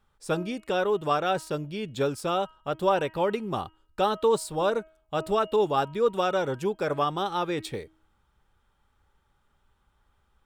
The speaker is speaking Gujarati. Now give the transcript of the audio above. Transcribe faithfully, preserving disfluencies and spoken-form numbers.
સંગીતકારો દ્વારા સંગીત જલસા અથવા રેકોર્ડિંગમાં કાં તો સ્વર અથવા તો વાદ્યો દ્વારા રજૂ કરવામાં આવે છે.